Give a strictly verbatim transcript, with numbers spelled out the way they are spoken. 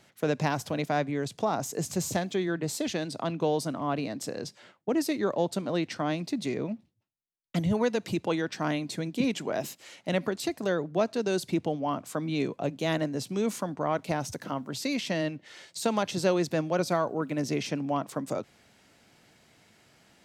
for the past twenty-five years plus, is to center your decisions on goals and audiences. What is it you're ultimately trying to do? And who are the people you're trying to engage with? And in particular, what do those people want from you? Again, in this move from broadcast to conversation, so much has always been, what does our organization want from folks?